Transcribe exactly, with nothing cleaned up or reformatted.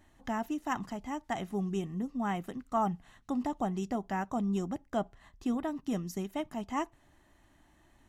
Cá vi phạm khai thác tại vùng biển nước ngoài vẫn còn, công tác quản lý tàu cá còn nhiều bất cập, thiếu đăng kiểm giấy phép khai thác.